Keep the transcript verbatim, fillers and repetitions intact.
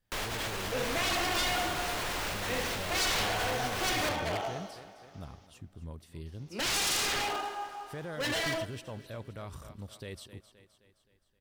Nou, super motiverend. Verder is Piet Rusland elke dag nog steeds